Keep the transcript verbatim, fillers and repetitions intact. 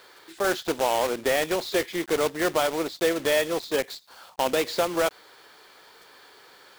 First of all, in Daniel six, you can open your Bible. We're going to stay with Daniel six. I'll make some reference.